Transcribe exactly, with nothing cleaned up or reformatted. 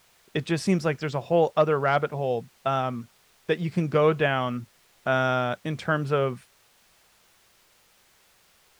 it just seems like there's a whole other rabbit hole um, that you can go down uh, in terms of